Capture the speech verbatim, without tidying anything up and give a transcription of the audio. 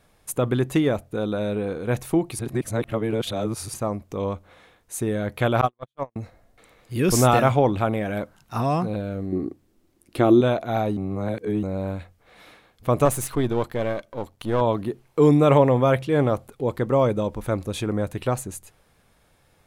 stabilitet eller rätt fokus. Det är så här intressant att se Kalle Halvarsson Just på nära det. håll här nere. Ja. Um, Kalle är en, en fantastisk skidåkare och jag unnar honom verkligen att åka bra idag på femton kilometer klassiskt.